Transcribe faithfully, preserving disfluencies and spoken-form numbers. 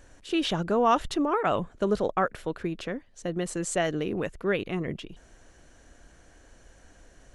"She shall go off to-morrow, the little artful creature," said Missus Sedley with great energy.